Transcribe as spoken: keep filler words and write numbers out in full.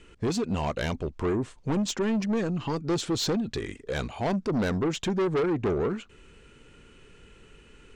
Is it not ample proof when strange men haunt this vicinity, and haunt the members to their very doors?